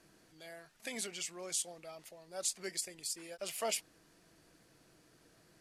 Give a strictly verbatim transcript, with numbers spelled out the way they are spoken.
there. Things are just really slowing down for him. That's the biggest thing you see. As a freshman,